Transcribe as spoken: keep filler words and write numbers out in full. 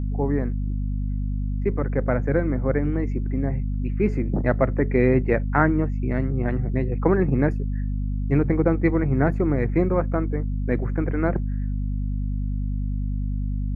poco bien. Sí, porque para ser el mejor en una disciplina es difícil, y aparte que es llevar años y años y años en ella. Es como en el gimnasio. Yo no tengo tanto tiempo en el gimnasio, me defiendo bastante, me gusta entrenar,